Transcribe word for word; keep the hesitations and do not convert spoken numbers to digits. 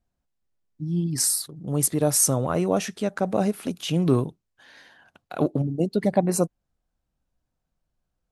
Isso, uma inspiração. Aí eu acho que acaba refletindo o, o momento que a cabeça.